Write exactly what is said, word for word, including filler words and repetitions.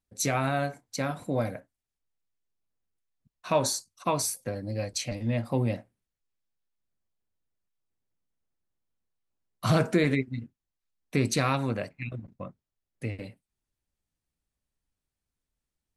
家家户外的 house house 的那个前院后院啊，对对对对，家务的家务活，对